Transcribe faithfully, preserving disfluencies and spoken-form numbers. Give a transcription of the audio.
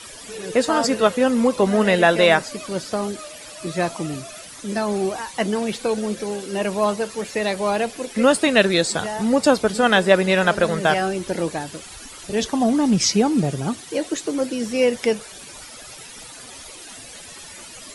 Es una situación muy común en la aldea. Situación ya común. No, no estoy muy nerviosa por ser ahora porque... No estoy nerviosa. Muchas personas ya vinieron a preguntar. Ya he interrogado. Pero es como una misión, ¿verdad? Yo costumo decir que